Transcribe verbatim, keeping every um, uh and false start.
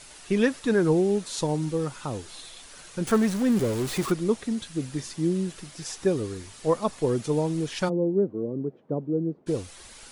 He lived in an old sombre house, and from his windows he could look into the disused distillery, or upwards along the shallow river on which Dublin is built.